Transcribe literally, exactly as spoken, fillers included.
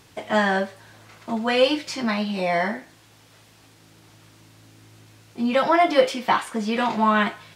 of a wave to my hair. And you don't want to do it too fast because you don't want